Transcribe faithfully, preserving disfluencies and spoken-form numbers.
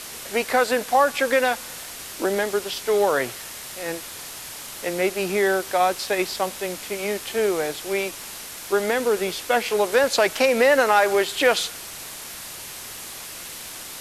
Because in part you're going to remember the story. And, and maybe hear God say something to you too as we remember these special events. I came in and I was just